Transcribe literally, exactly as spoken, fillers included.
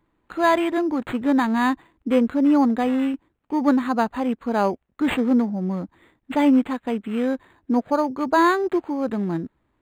खोआरि रोंगौथि गोनाङा देंखोनि अनगायै गुबुन हाबाफारिफोराव गोसो होनो हमो, जायनि थाखाय बियो नखराव गोबां दुखु होदोंमोन।